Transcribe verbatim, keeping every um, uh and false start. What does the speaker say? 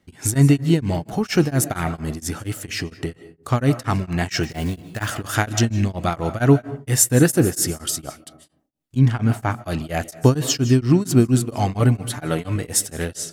زندگی ما پر شده از برنامه‌ریزی‌های فشرده، کارهای تموم نشدنی، دخل و خرج نابرابر و استرس بسیار زیاد. این همه فعالیت باعث شده روز به روز به آمار مبتلایان به استرس،